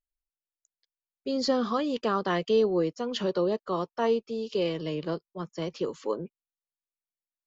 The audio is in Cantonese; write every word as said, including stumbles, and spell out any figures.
變相可以較大機會爭取到一個低啲嘅利率或者條款